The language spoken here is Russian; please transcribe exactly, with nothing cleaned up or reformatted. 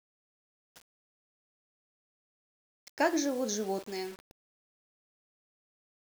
Как живут животные?